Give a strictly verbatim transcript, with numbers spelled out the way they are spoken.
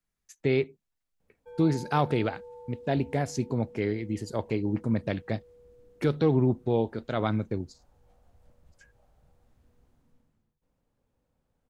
Este, tú dices, ah, ok, va, Metallica, sí, como que dices, ok, ubico Metallica. ¿Qué otro grupo, qué otra banda te gusta?